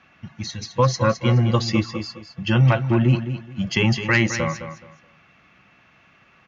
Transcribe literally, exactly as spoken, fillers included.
y su esposa tienen dos hijos, John Margulis y James Fraser.